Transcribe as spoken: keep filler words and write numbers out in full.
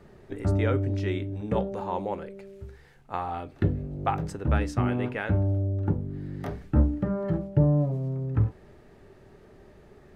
It's the open G, not the harmonic. Uh, back to the bass line again.